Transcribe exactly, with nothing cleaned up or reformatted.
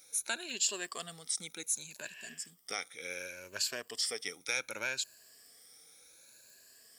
stane, že člověk onemocní plicní hypertenzí? Tak ve své podstatě u té prvé